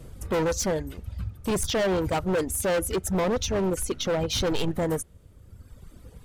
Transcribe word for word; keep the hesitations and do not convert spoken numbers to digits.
Bulletin. The Australian government says it's monitoring the situation in Venezuela.